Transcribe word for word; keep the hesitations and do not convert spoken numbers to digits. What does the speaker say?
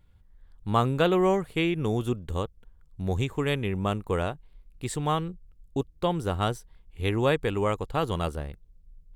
মাংগালোৰৰ সেই নৌ-যুদ্ধত মহীশূৰে নিৰ্মাণ কৰা কিছুমান উত্তম জাহাজ হেৰুৱাই পেলোৱাৰ কথা জনা যায়।